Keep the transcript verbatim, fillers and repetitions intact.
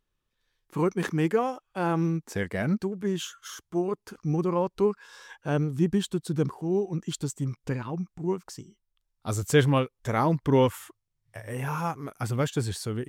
Freut mich mega. Ähm, Sehr gern. Du bist Sportmoderator. Ähm, wie bist du zu dem gekommen und ist das dein Traumberuf gewesen? Also zuerst mal Traumberuf. Ja, also weißt du, das ist so wie